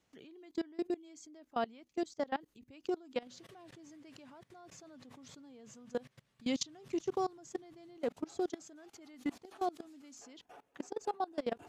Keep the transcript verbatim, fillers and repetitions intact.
İl Müdürlüğü bünyesinde faaliyet gösteren İpek Yolu Gençlik Merkezi'ndeki hat nağıt sanatı kursuna yazıldı. Yaşının küçük olması nedeniyle kurs hocasının tereddütte kaldığı müdessir, kısa zamanda yaptığı